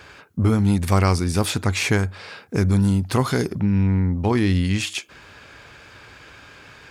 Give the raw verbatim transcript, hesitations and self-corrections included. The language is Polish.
Byłem w niej dwa razy i zawsze tak się do niej trochę boję iść.